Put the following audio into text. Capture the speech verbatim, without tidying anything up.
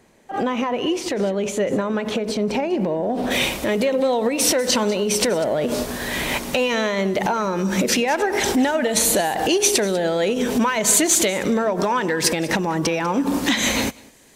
And I had an Easter lily sitting on my kitchen table, and I did a little research on the Easter lily. And um, if you ever notice the Easter lily, my assistant, Merle Gonder, is going to come on down.